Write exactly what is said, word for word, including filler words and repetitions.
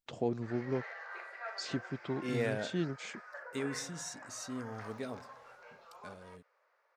trois nouveaux blocs, ce qui est plutôt Et, heu, inutile. Je et aussi si si on regarde, heu